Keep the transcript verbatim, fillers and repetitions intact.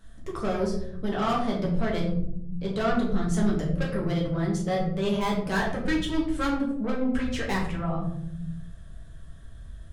At the close, when all had departed, it dawned upon some of the quicker-witted ones that they had got the preachment from the woman preacher after all.